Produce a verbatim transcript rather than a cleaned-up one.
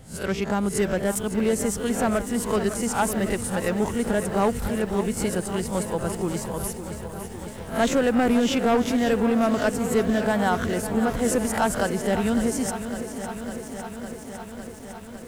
დროში გამოძიება დაწყებულია სისხლის სამართლის კოდექსის one sixty-six მუხლით, რაც გაუფრთხილებლობით სიცოცხლის მოსპობას გულისხმობს. Მაშველებმა რიონში გაუჩინარებული მამაკაცის ძებნა განაახლეს. გუმათჰესების კასკადის და რიონ ჰესის